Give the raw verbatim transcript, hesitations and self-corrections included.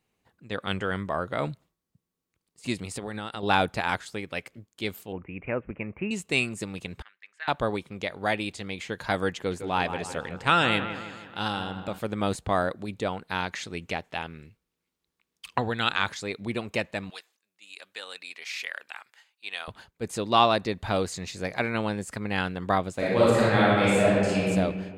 They're under embargo. Excuse me. So we're not allowed to actually like give full details. We can tease things and we can pump things up, or we can get ready to make sure coverage goes, goes live, live at a certain time. Um, but for the most part, we don't actually get them, or we're not actually, we don't get them with the ability to share them, you know. But so Lala did post and she's like, I don't know when this is coming out. And then Bravo's like, well, it's coming out on May seventeenth. So